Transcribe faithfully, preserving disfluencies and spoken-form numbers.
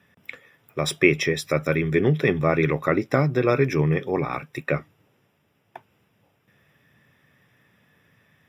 La specie è stata rinvenuta in varie località della regione olartica.